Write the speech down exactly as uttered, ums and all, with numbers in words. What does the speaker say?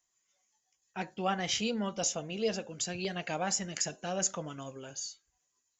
Actuant així, moltes famílies aconseguien acabar sent acceptades com a nobles.